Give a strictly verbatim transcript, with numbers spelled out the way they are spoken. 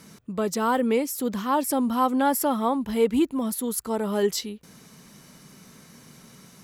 बजारमे सुधार सम्भावनासँ हम भयभीत महसूस कऽ रहल छी।